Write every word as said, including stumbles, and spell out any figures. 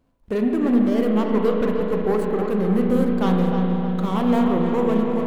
ரெண்டு மணி நேரமா புகைப்படத்துக்கு போஸ் கொடுக்க நின்றுட்டே இருக்கானே, கால்லாம் ரொம்ப வலிக்கும்.